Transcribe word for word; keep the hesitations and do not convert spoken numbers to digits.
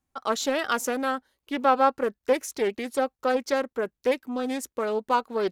अशेंय आसना की बाबा प्रत्येक स्टेटीचो कल्चर प्रत्येक मनीस पळोवपाक वय